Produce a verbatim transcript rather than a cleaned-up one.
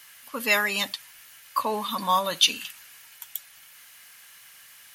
Covariant cohomology.